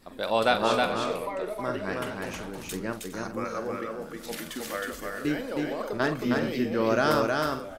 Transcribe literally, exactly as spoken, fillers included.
Okay, all that, all that. Man, بگم بگم. I won't be too fired up. من دیدی که دارم